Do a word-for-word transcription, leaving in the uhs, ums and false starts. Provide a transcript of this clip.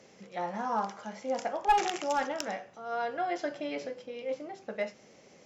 ya lah of course he was like oh why don't you want then I'm like uh no it's okay it's okay as in that's the best